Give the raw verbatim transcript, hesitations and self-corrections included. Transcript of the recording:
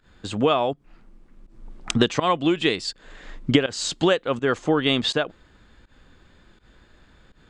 as well. The Toronto Blue Jays get a split of their four-game set.